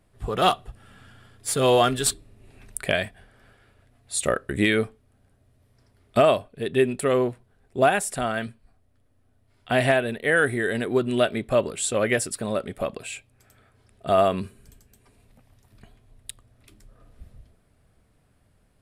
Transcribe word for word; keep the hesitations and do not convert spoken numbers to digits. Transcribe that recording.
put up. So I'm just, okay, start review. Oh, it didn't throw. Last time I had an error here and it wouldn't let me publish. So I guess it's going to let me publish. Um,